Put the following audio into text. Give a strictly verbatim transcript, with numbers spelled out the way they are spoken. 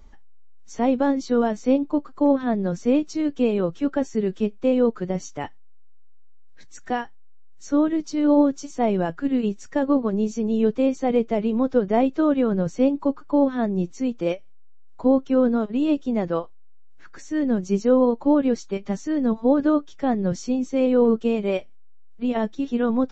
裁判所は宣告公判の正中刑を許可する決定を下した。ふつか、ソウル中央地裁は来るいつかごごにじに予定された李元大統領の宣告公判について、公共の利益など、複数の事情を考慮して多数の報道機関の申請を受け入れ、李明弘元